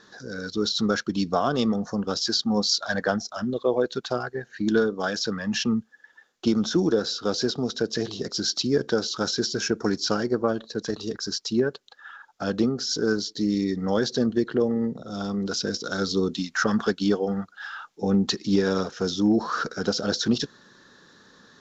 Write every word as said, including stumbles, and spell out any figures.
So ist zum Beispiel die Wahrnehmung von Rassismus eine ganz andere heutzutage. Viele weiße Menschen geben zu, dass Rassismus tatsächlich existiert, dass rassistische Polizeigewalt tatsächlich existiert. Allerdings ist die neueste Entwicklung, das heißt also die Trump-Regierung und ihr Versuch, das alles zunichte